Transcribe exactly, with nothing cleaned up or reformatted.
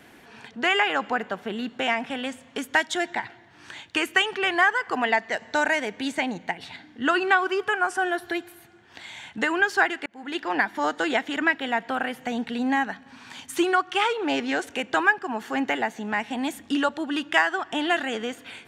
del aeropuerto Felipe Ángeles está chueca, que está inclinada como la Torre de Pisa en Italia. Lo inaudito no son los tuits de un usuario que publica una foto y afirma que la torre está inclinada, sino que hay medios que toman como fuente las imágenes y lo publicado en las redes